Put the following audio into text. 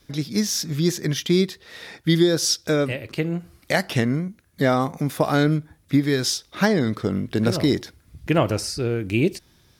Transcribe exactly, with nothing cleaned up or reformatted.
eigentlich ist, wie es entsteht, wie wir es äh, erkennen. erkennen, ja, und vor allem, wie wir es heilen können, denn genau. das geht. Genau, das äh, geht.